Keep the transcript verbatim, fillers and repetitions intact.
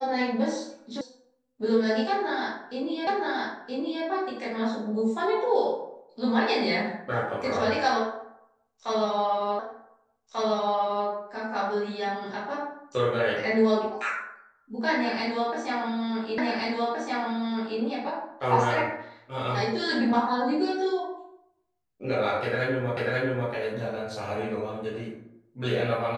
naik bus belum lagi kan nah, ini ya nah, ini apa tiket masuk Dufan itu lumayan ya. Berapa Kecuali kalau kalau kalau kakak beli yang apa tour guide annual pass, bukan yang annual pass yang ini yang annual pass yang ini apa fast track. Uh-uh. Nah itu lebih mahal juga tuh. Enggak lah, kita kan cuma kita kan cuma kayak jalan sehari doang, jadi beli anak-anak